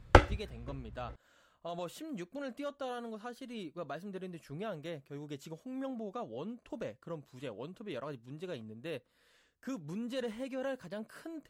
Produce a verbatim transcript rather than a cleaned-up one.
뛰게 된 겁니다. 어, 뭐 십육 분을 뛰었다라는 거 사실이 말씀드리는데 중요한 게 결국에 지금 홍명보가 원톱에 그런 부재, 원톱에 여러 가지 문제가 있는데 그 문제를 해결할 가장 큰